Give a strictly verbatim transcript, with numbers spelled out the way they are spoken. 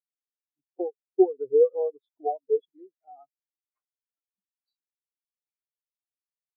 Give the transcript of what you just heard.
for, for the hero or the squad basically. Uh,